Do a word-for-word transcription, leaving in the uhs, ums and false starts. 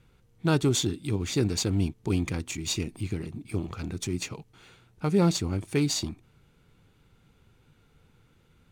那就是有限的生命不应该局限一个人永恒的追求。他非常喜欢飞行，